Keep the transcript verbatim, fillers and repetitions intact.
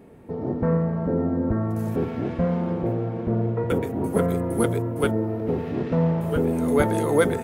Whip it, whip it, whip it, whip it, whip it, whip it, whip it.